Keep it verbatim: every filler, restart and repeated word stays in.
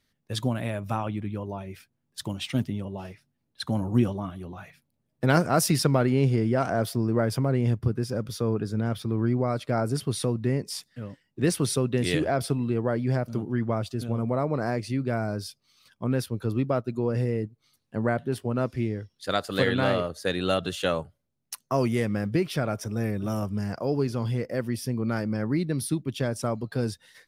that's going to add value to your life. It's going to strengthen your life. It's going to realign your life. And I, I see somebody in here. Y'all absolutely right. Somebody in here put this episode as an absolute rewatch. Guys, this was so dense. Yeah. This was so dense. Yeah. You absolutely are right. You have to yeah. rewatch this yeah. one. And what I want to ask you guys on this one, because we about to go ahead and wrap this one up here. Shout out to Larry Love. Said he loved the show. Oh, yeah, man. Big shout out to Larry Love, man. Always on here every single night, man. Read them super chats out, because